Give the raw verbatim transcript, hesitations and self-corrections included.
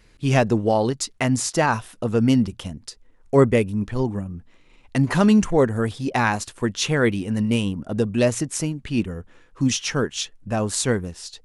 He had the wallet and staff of a mendicant, or begging pilgrim, and coming toward her he asked for charity in the name of the blessed Saint Peter, whose church thou servest.